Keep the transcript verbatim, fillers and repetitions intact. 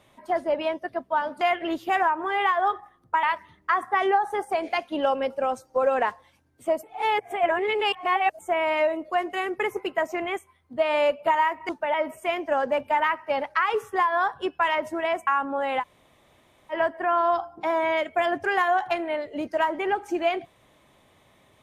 de viento que puedan ser ligero a moderado para hasta los sesenta kilómetros por hora. Se, se encuentran precipitaciones de carácter para el centro, de carácter aislado, y para el sureste a moderado. El otro, eh, para el otro lado, en el litoral del occidente,